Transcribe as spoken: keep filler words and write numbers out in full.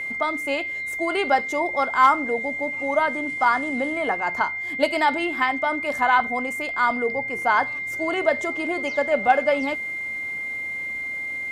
Pump से स्कूली बच्चों और आम लोगों को पूरा दिन पानी मिलने लगा था, लेकिन अभी हैंडपंप के खराब होने से आम लोगों के साथ स्कूली बच्चों की भी दिक्कतें बढ़ गई हैं।